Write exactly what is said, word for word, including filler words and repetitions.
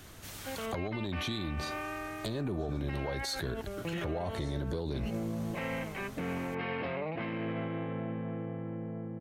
A woman in jeans and a woman in a white skirt are walking in a building.